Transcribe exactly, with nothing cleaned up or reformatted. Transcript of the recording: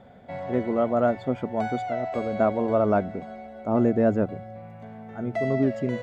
Regular ভাড়া ছয়শো পঞ্চাশ টাকা, তবে ডাবল ভাড়া লাগবে, তাহলে দেওয়া যাবে। আমি কোনো কিছু চিন্তা